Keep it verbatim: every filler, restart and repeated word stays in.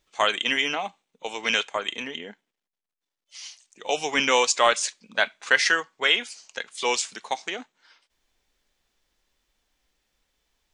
part of the inner ear now. The oval window is part of the inner ear. The oval window starts that pressure wave that flows through the cochlea.